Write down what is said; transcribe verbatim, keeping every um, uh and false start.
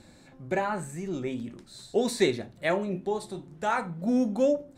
brasileiros. Ou seja, é um imposto da Google